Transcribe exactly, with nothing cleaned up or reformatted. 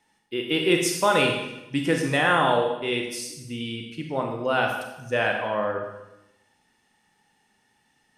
it, it, it's funny because now it's the people on the left that are